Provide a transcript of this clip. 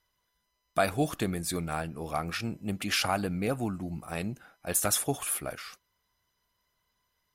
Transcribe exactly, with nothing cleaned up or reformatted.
Bei hochdimensionalen Orangen nimmt die Schale mehr Volumen ein als das Fruchtfleisch.